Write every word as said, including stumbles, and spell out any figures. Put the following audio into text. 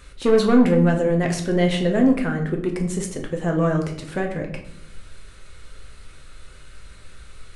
She was wondering whether an explanation of any kind would be consistent with her loyalty to Frederick.